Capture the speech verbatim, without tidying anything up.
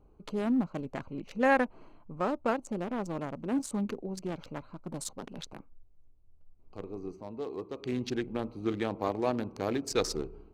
keyin mahalliy tahlilchilar va partiyalar a'zolari bilan so'nggi o'zgarishlar haqida suhbatlashdi. Qirg'izistonda o'ta qiyinchilik bilan tuzilgan parlament koalitsiyasi